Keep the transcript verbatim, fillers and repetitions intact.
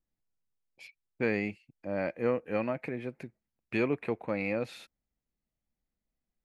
Sei. É, eu, eu não acredito, pelo que eu conheço,